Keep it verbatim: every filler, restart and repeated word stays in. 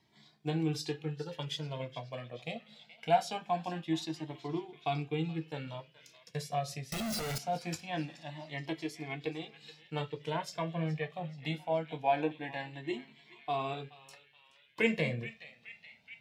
Then we'll step into the function level component. Okay, class level component use చేసేటప్పుడు I'm going with an uh, S R C C. So S R C C and uh, enter చేసిన వెంటనే నాకు class component యొక్క default boiler plate అనేది print అయింది.